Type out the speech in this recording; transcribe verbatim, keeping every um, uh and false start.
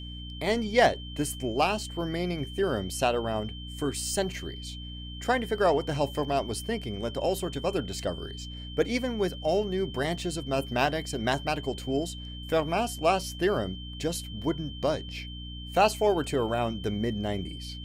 And yet, this last remaining theorem sat around for centuries. Trying to figure out what the hell Fermat was thinking led to all sorts of other discoveries. But even with all new branches of mathematics and mathematical tools, Fermat's last theorem just wouldn't budge. Fast forward to around the mid nineties.